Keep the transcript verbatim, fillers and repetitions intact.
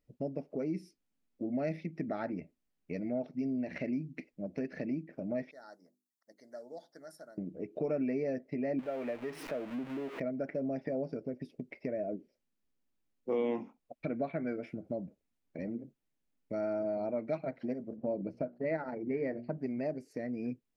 بتنضف كويس، والميه فيه بتبقى عاليه. يعني ما واخدين خليج، منطقه خليج، فالميه فيها عاليه. لكن لو رحت مثلا الكرة اللي هي تلال بقى ولافيستا وبلو بلو الكلام ده، تلاقي الميه فيها واسعه، تلاقي فيه صخور كتيره قوي. اه. بحر البحر ما بيبقاش متنضف، فاهمني؟ فارجح لك تلاقي برفان، بس هتلاقي عائليه لحد ما، بس يعني ايه،